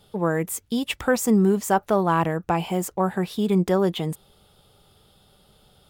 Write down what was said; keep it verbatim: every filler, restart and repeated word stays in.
words, each person moves up the ladder by his or her heat and diligence.